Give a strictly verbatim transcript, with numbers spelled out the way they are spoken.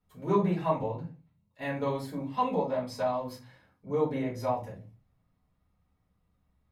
will be humbled, and those who humble themselves will be exalted.